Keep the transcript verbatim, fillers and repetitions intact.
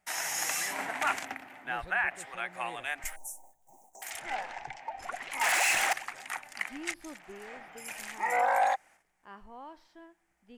Now that's what I call an entrance. Diz o Deus de Israel, a rocha de